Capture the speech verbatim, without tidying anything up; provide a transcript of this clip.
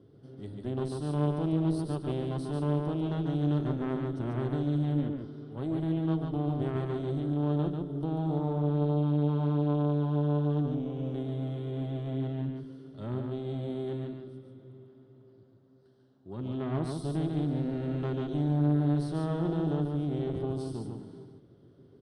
اهدنا الصراط المستقيم صراط الذين أنعمت عليهم غير المغضوب عليهم ولا الضالين آمين. والعصر إن الإنسان لفي خسر